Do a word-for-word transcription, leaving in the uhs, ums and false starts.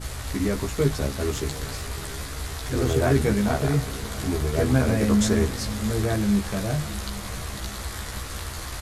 Κυριάκος Φέτσα, καλώς ήρθες. Εδώ σε βρήκα, Δημήτρη. Και εμένα είναι μεγάλη μου χαρά.